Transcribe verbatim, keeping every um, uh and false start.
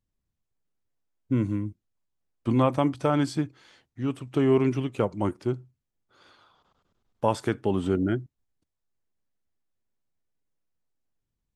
Hı hı. Bunlardan bir tanesi YouTube'da yorumculuk yapmaktı. Basketbol üzerine.